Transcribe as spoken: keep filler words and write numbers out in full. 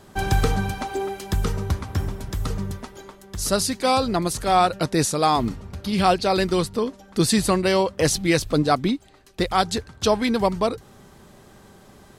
ਸਤਿ ਸ਼੍ਰੀ ਅਕਾਲ, ਨਮਸਕਾਰ ਅਤੇ ਸਲਾਮ। ਕੀ ਹਾਲ ਚਾਲ ਨੇ ਦੋਸਤੋ? ਤੁਸੀਂ ਸੁਣ ਰਹੇ ਹੋ ਐਸ ਬੀ ਐਸ ਪੰਜਾਬੀ ਤੇ ਅੱਜ ਚੌਵੀ ਨਵੰਬਰ